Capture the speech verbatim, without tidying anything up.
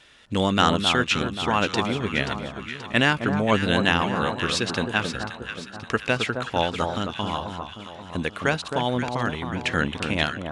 No amount of searching brought it to view again, and after more than an hour of persistent effort, the professor called the hunt off, and the crestfallen party returned to camp.